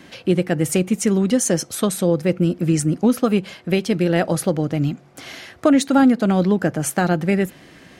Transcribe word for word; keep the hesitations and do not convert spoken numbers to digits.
и дека десетици луѓе се со соодветни визни услови веќе биле ослободени. Поништувањето на одлуката стара две